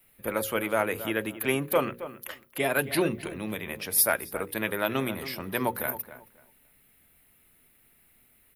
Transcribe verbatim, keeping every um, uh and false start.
per la sua rivale Hillary Clinton, che ha raggiunto i numeri necessari per ottenere la nomination democratica.